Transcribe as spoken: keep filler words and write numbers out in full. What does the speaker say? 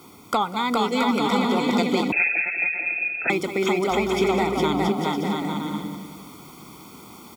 ก่อนหน้านี้ก็ยังเห็นทำตัวปกติใครจะไปรู้เราคิดแบบนั้น